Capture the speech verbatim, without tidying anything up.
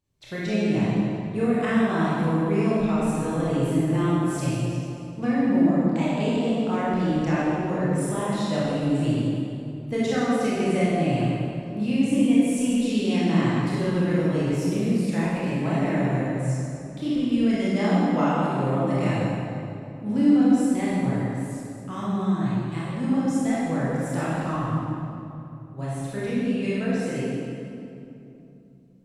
Virginia, your ally for real possibilities in the Mountain State. Learn more at a k r p dot org slash W V. The Charleston Gazette-Mail, using its C G M app to deliver the latest news, traffic, and weather alerts, keeping you in the know while you're on the go. Lumos Networks, online at lumos networks dot com. West Virginia University.